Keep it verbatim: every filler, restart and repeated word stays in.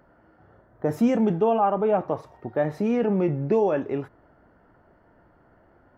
كثير من الدول العربية هتسقط، وكثير من الدول